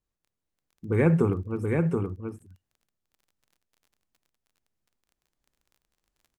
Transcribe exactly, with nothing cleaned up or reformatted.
بجد ولا بتهزر؟ بجد ولا بتهزر؟